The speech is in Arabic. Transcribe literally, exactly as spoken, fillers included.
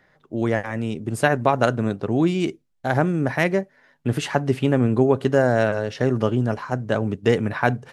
ويعني بنساعد بعض على قد ما نقدر. واهم حاجه ان مفيش حد فينا من جوه كده شايل ضغينه لحد او متضايق من حد.